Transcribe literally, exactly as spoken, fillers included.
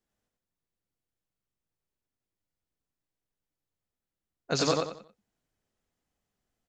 Also, wa-